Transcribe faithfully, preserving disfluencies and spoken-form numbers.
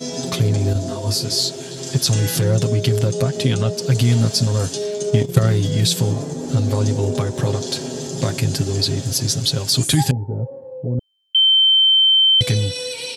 cleaning and analysis, it's only fair that we give that back to you. And that, again, that's another very useful and valuable byproduct back into those agencies themselves. So two things there. One, you can